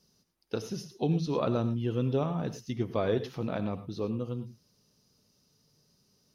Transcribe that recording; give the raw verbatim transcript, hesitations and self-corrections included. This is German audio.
Das ist umso alarmierender, als die Gewalt von einer besonderen